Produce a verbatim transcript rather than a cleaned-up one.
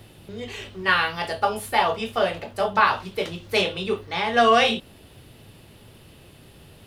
นางอาจจะต้องแซวพี่เฟิร์นกับเจ้าบ่าวพี่เจนนี่เจมไม่หยุดแน่เลย